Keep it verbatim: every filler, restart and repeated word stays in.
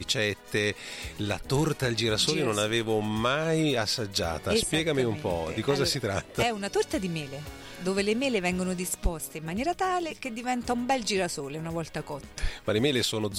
ricette, la torta al girasole Giras- non avevo mai assaggiata. Spiegami un po' di cosa allora, si tratta. È una torta di mele, dove le mele vengono disposte in maniera tale che diventa un bel girasole una volta cotto. Ma le mele sono